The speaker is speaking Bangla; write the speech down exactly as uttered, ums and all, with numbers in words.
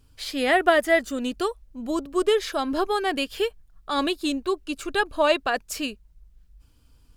শেয়ার বাজারজনিত বুদ্বুদের সম্ভাবনা দেখে আমি কিন্তু কিছুটা ভয় পাচ্ছি।